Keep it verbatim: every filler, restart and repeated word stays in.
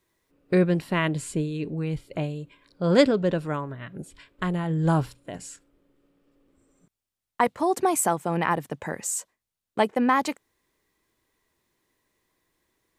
urban fantasy with a little bit of romance, and I loved this. I pulled my cell phone out of the purse. Like the magic